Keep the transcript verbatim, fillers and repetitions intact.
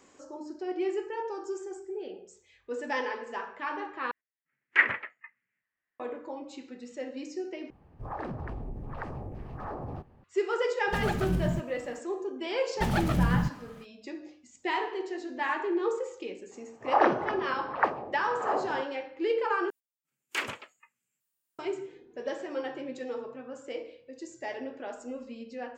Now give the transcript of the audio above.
consultorias e para todos os seus clientes. Você vai analisar cada caso de acordo com o tipo de serviço e o tempo. Se você tiver mais dúvidas sobre esse assunto, deixa aqui embaixo do vídeo. Espero ter te ajudado e não se esqueça, se inscreva no canal, dá o seu joinha, clica lá no Toda semana tem vídeo novo para você. Eu te espero no próximo vídeo.